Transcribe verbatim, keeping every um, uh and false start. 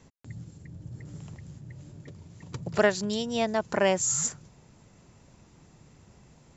упражнения на пресс